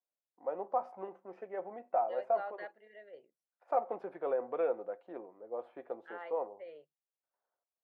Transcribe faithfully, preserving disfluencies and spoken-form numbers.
Mas não, passe, não, não cheguei a vomitar. Mas sabe quando, da primeira vez. Sabe quando você fica lembrando daquilo? O negócio fica no seu Ai, estômago? Sei.